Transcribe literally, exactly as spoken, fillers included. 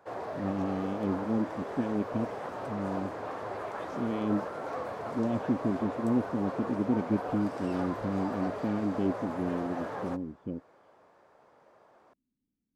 uh, as one from Stanley Cup. Uh, and Washington just wonderful. They've been a good team for a long time, and the fan base is there with the strong. So